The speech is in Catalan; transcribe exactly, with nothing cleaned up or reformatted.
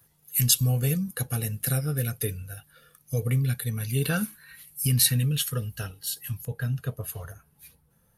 Ens movem cap a l'entrada de la tenda, obrim la cremallera i encenem els frontals, enfocant cap a fora.